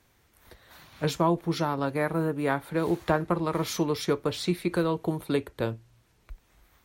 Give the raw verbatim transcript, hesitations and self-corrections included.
Es va oposar a la Guerra de Biafra optant per la resolució pacífica del conflicte.